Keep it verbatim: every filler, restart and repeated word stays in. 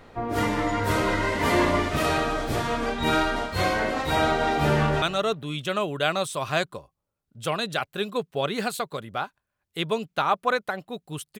ବିମାନର ଦୁଇ ଜଣ ଉଡ଼ାଣ ସହାୟକ ଜଣେ ଯାତ୍ରୀଙ୍କୁ ପରିହାସ କରିବା ଏବଂ ତା'ପରେ ତାଙ୍କୁ କୁସ୍ତି